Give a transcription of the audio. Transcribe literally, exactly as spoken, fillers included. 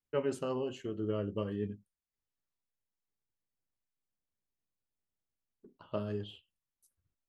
Instagram hesabı açıyordu galiba yeni. Hayır.